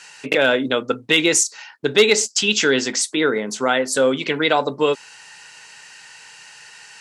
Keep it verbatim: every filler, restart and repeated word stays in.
Uh, you know, the biggest, the biggest teacher is experience, right? So you can read all the books.